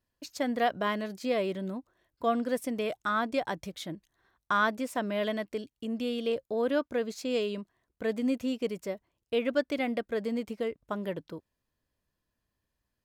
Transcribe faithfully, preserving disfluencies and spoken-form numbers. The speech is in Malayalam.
ബിഷ് ചന്ദ്ര ബാനർജിയായിരുന്നു കോൺഗ്രസിന്റെ ആദ്യ അധ്യക്ഷൻ, ആദ്യ സമ്മേളനത്തിൽ ഇന്ത്യയിലെ ഓരോ പ്രവിശ്യയെയും പ്രതിനിധീകരിച്ച് എഴുപത്തിരണ്ട് പ്രതിനിധികൾ പങ്കെടുത്തു.